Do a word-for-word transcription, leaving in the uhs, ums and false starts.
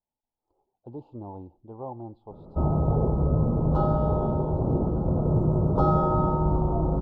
Additionally, the romance was still